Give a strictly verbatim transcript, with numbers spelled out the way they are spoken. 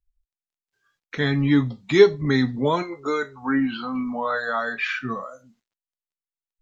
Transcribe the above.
Can you give me one good reason why I should?